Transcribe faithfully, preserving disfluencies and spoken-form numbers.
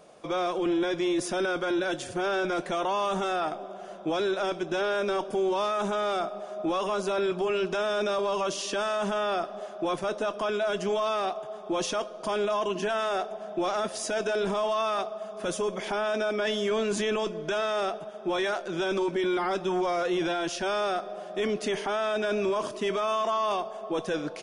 الوباء الذي سلب الأجفان كراها والأبدان قواها وغزا البلدان وغشاها وفتق الأجواء وشق الأرجاء وأفسد الهواء، فسبحان من ينزل الداء ويأذن بالعدوى إذا شاء، امتحانا واختبارا وتذكيرا